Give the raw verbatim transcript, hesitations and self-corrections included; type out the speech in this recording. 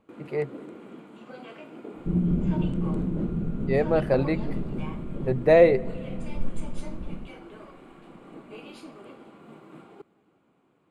ليك ايه؟ يا اما اخليك تتضايق.